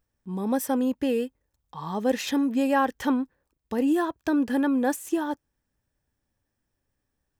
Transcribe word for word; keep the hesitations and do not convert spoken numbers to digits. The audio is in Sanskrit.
मम समीपे आवर्षं व्ययार्थं पर्याप्तं धनं न स्यात्।